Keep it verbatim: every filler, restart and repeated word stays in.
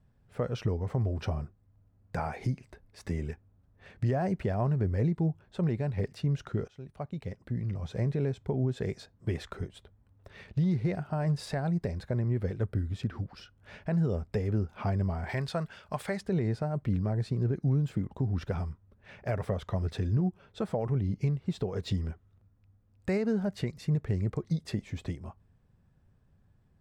før jeg slukker for motoren. Der er helt stille. Vi er i bjergene ved Malibu, som ligger en halv times kørsel fra gigantbyen Los Angeles på U S A's vestkyst. Lige her har en særlig dansker nemlig valgt at bygge sit hus. Han hedder David Heinemeier Hansson, og faste læsere af Bilmagasinet vil uden tvivl kunne huske ham. Er du først kommet til nu, så får du lige en historietime. David har tjent sine penge på I T-systemer.